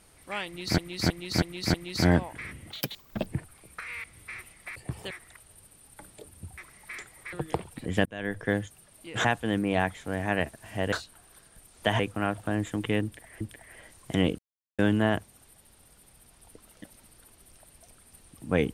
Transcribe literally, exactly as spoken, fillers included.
Ryan, use and use and use and use and use the call. There. There we go. Is that better, Chris? Yeah. It happened to me actually. I had a headache. The headache when I was playing some kid, and it doing that. Wait.